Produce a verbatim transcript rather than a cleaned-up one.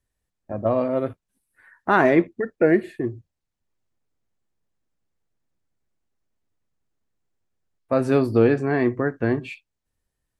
É da hora. Ah, é importante fazer os dois, né? É importante.